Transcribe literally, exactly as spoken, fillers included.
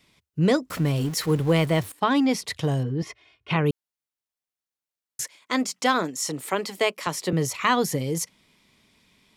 Milkmaids would wear their finest clothes, carry and dance in front of their customers' houses